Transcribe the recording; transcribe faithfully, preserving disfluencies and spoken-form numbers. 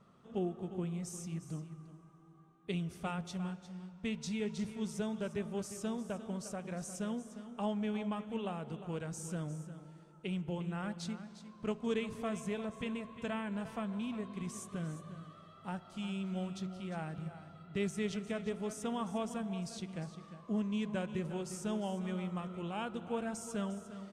pouco conhecido. Em Fátima, pedi a difusão da devoção da consagração ao meu Imaculado Coração. Em Bonatti, procurei fazê-la penetrar na família cristã. Aqui em Monte Chiari, desejo que a devoção à Rosa Mística, unida à devoção ao meu Imaculado Coração,